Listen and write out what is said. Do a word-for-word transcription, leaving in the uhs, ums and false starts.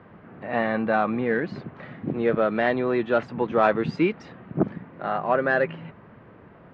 and uh, mirrors. And you have a manually adjustable driver's seat, uh, automatic